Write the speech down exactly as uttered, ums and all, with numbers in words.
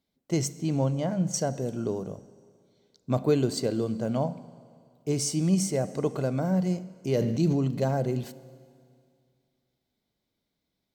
testimonianza per loro. Ma quello si allontanò e si mise a proclamare e a divulgare il